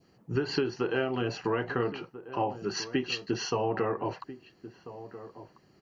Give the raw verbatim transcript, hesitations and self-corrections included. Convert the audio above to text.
This is the earliest record of the speech disorder of